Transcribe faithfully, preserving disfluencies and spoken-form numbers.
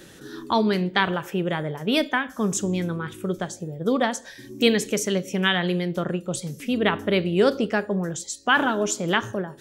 Aumentar la fibra de la dieta, consumiendo más frutas y verduras. Tienes que seleccionar alimentos ricos en fibra prebiótica como los espárragos, el ajo, la